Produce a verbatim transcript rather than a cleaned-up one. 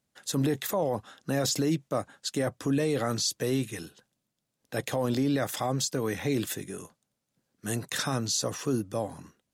som blir kvar när jag slipar ska jag polera en spegel, där Karin Lilja framstår i helfigur, med en krans av sju barn.